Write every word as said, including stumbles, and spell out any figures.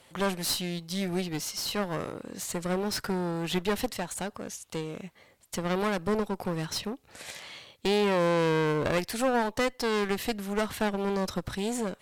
Donc là, je me suis dit, oui, mais c'est sûr, euh, c'est vraiment ce que j'ai bien fait de faire ça, quoi. C'était, c'était vraiment la bonne reconversion. Et euh, avec toujours en tête euh, le fait de vouloir faire mon entreprise.